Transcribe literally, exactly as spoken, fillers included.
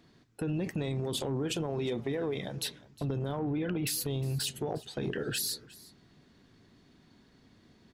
The nickname was originally a variant on the now rarely seen straw platers.